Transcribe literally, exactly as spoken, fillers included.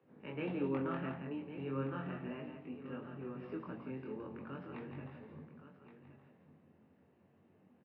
and then you will not have mean you will not have less freedom, you will still continue to work because you have